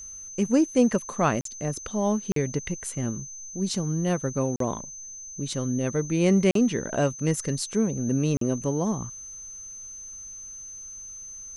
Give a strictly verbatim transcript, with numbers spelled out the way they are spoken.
If we think of Christ as Paul here depicts him, we shall never go wrong. We shall never be in danger of misconstruing the meaning of the law.